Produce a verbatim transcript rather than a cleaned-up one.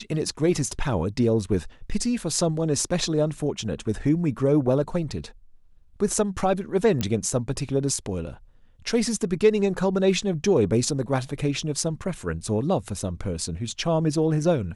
in its greatest power deals with pity for someone especially unfortunate with whom we grow well acquainted, with some private revenge against some particular despoiler, traces the beginning and culmination of joy based on the gratification of some preference or love for some person whose charm is all his own,